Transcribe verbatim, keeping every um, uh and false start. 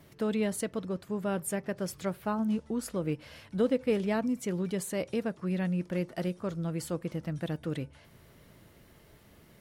Викторија се подготвуваат за катастрофални услови, додека илјадници луѓе се евакуирани пред рекордно високите температури.